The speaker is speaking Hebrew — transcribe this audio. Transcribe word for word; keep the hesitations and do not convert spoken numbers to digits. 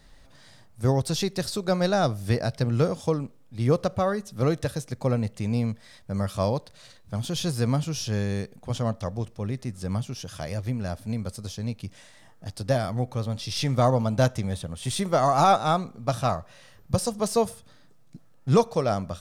והוא רוצה שיתייחסו גם אליו, ואתם לא יכול להיות הפריץ ולא להתייחס לכל הנתינים במרכאות, ואני חושב שזה משהו ש, כמו שאמרת, תרבות פוליטית, זה משהו שחייבים להפנים בצד השני, כי אתה יודע, אמרו כל הזמן, שישים וארבעה מנדטים יש לנו, שישים וארבעה העם בחר. בסוף בסוף, לא כל העם בחר.